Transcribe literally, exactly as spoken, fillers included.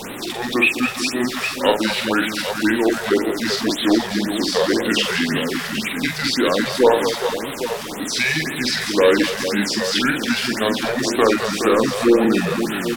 unterstützen, aber ich möchte dennoch bei der Diskussion nicht zur Seite stehen. Ich bitte Sie einfach, Sie, die vielleicht in diesen südlichen Kantonsteil entfernt wohnen,